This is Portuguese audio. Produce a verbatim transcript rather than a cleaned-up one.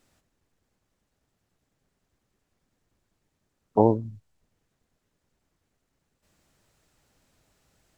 Pô,